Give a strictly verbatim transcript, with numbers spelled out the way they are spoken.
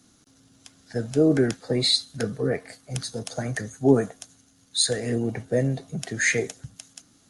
The builder placed the brick into the plank of wood so it would bend into shape.